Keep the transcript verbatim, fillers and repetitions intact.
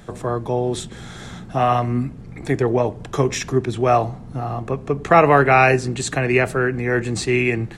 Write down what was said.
For our goals. Um, I think they're a well-coached group as well. Uh, but, but proud of our guys and just kind of the effort and the urgency and